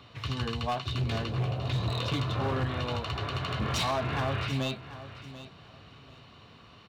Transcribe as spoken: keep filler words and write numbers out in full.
for watching our tutorial on how to make